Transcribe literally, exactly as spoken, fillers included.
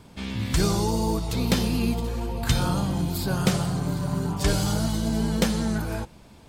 No deed comes undone.